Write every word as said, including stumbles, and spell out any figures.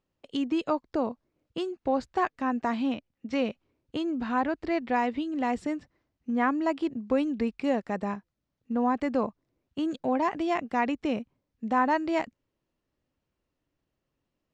ᱤᱫᱤ ᱚᱠᱛᱚ ᱤᱧ ᱯᱚᱥᱛᱟᱜ ᱠᱟᱱ ᱛᱟᱦᱮᱸ ᱡᱮ ᱤᱧ ᱵᱷᱟᱨᱚᱛ ᱨᱮ ᱰᱨᱟᱭᱵᱷᱤᱝ ᱞᱟᱭᱥᱮᱱᱥ ᱧᱟᱢ ᱞᱟᱹᱜᱤᱫ ᱵᱟᱹᱧ ᱨᱤᱠᱟᱹ ᱟᱠᱟᱫᱟ ᱾ ᱱᱚᱶᱟ ᱛᱮᱫᱚ ᱤᱧ ᱚᱲᱟᱜ ᱨᱮᱭᱟᱜ ᱜᱟᱹᱰᱤᱛᱮ ᱫᱟᱬᱟᱱ ᱨᱮᱭᱟᱜ